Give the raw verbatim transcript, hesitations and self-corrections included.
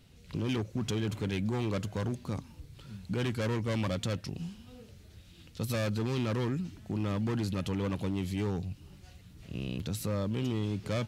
Kuna ile ukuta ile tukaigonga tukaruka. Gari ka roll kama mara tatu. Sasa the moment na roll kuna bodies zinatolewa na kwenye vioo. Mm, sasa mimi ka